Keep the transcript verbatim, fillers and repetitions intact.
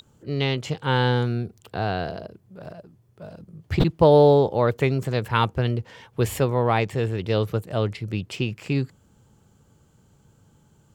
um, uh, uh, people or things that have happened with civil rights as it deals with L G B T Q